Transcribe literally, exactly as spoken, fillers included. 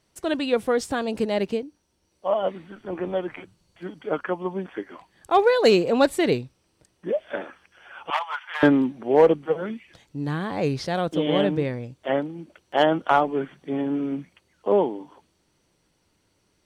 It's going to be your first time in Connecticut? Oh, I was just in Connecticut two, a couple of weeks ago. Oh, really? In what city? Yeah. I was in Waterbury. Nice. Shout out to and, Waterbury. And and I was in, oh,